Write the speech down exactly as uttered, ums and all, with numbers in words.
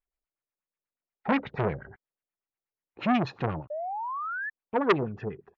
Hectare. Keystone. Orientate.